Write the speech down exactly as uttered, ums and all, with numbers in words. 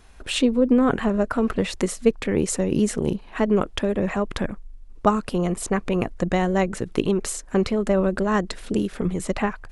She would not have accomplished this victory so easily had not Toto helped her, barking and snapping at the bare legs of the imps until they were glad to flee from his attack.